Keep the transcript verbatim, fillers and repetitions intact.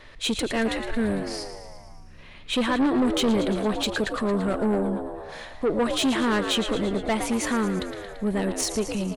She took out her purse. She had not much in it of what she could call her own, but what she had she put into Bessie's hand without speaking.